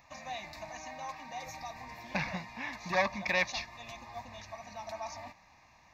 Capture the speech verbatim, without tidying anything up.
Velho, tá parecendo The Walking Dead esse bagulho aqui, velho. The Walking Craft.